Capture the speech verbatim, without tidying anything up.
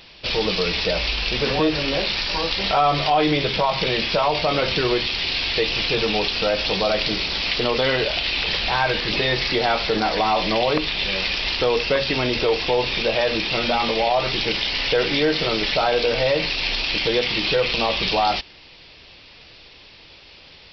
Pull the bridge, yeah. More than this protein? Um, oh, you mean the protein itself? I'm not sure which they consider more stressful, but I can, you know, they're added to this, you have some that loud noise. Yeah. So especially when you go close to the head, we turn down the water because their ears are on the side of their head, and so you have to be careful not to blast.